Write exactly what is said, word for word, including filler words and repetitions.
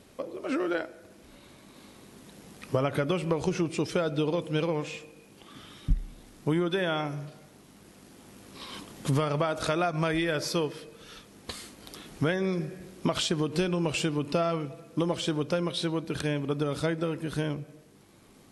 זה מה שהוא יודע. אבל הקדוש ברוך הוא שהוא צופה הדורות מראש, הוא יודע כבר בהתחלה מה יהיה הסוף. ואין מחשבותינו מחשבותיו, לא מחשבותיי מחשבותיכם, ולא דרכי דרככם.